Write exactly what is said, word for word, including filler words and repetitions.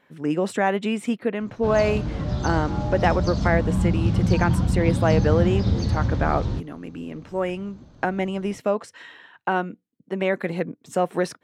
legal strategies he could employ, um, but that would require the city to take on some serious liability when we talk about, you know, maybe employing uh, many of these folks. Um, the mayor could himself risk